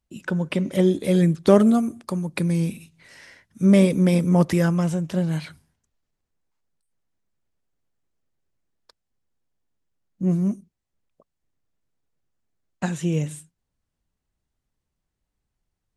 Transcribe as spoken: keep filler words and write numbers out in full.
y como que el, el entorno como que me, me, me motiva más a entrenar. Ujú. Así es.